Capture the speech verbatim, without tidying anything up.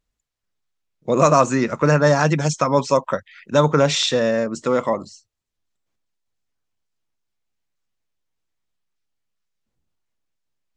والله العظيم اكلها نية عادي، بحس طعمها مسكر. ده ما باكلهاش آه، مستويه خالص.